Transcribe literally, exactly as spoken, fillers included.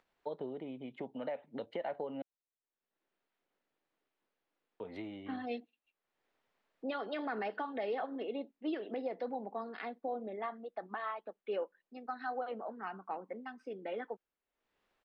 có thứ thì thì chụp nó đẹp đập chết iPhone. Bởi gì Ai... nhưng, nhưng mà mấy con đấy ông nghĩ đi, ví dụ bây giờ tôi mua một con iPhone mười lăm đi tầm ba mươi triệu, nhưng con Huawei mà ông nói mà có tính năng xịn đấy là cũng